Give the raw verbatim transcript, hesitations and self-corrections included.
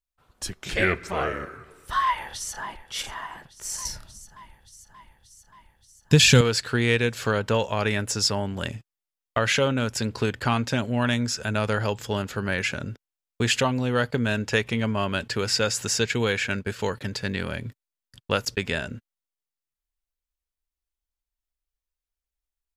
to Campfire Fireside Chats. This show is created for adult audiences only. Our show notes include content warnings and other helpful information. We strongly recommend taking a moment to assess the situation before continuing. Let's begin.